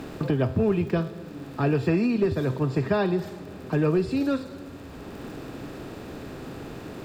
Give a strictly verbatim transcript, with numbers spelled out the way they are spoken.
de Obras Públicas, a los ediles, a los concejales, a los vecinos